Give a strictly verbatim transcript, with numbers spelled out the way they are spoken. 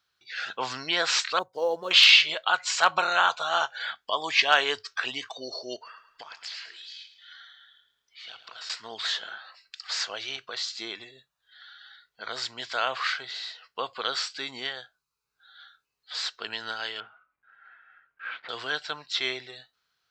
Вместо помощи от собрата получает кликуху падший. Я проснулся в своей постели, разметавшись по простыне, вспоминаю, что в этом теле